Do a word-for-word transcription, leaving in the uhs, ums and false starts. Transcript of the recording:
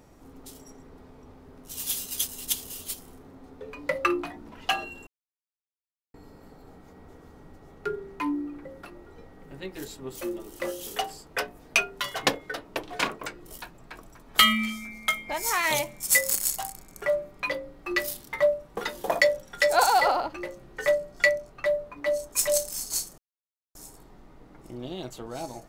I think there's supposed to be another part to this. Then hi. Oh. Yeah, it's a rattle.